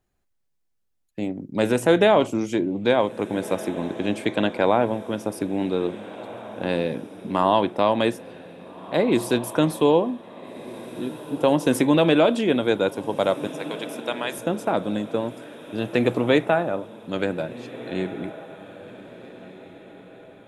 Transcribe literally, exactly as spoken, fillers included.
Sim, mas esse é o ideal, o je- o ideal para começar a segunda, que a gente fica naquela, ah, vamos começar a segunda é, mal e tal, mas é isso, você descansou, e- então assim, segunda é o melhor dia, na verdade, se eu for parar pra pensar que é o dia que você tá mais descansado, né? Então a gente tem que aproveitar ela, na verdade. E- e-